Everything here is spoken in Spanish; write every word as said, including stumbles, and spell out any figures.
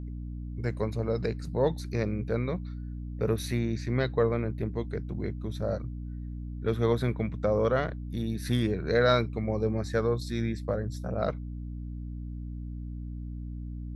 de consolas de Xbox y de Nintendo, pero sí, sí me acuerdo en el tiempo que tuve que usar los juegos en computadora y sí, eran como demasiados C Ds para instalar.